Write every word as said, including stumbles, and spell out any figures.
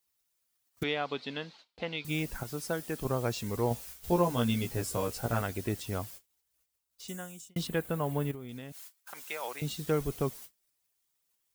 그의 아버지는 페닉이 다섯 살 때 돌아가심으로 홀어머님이 돼서 자라나게 되지요. 신앙이 신실했던 어머니로 인해 함께 어린 시절부터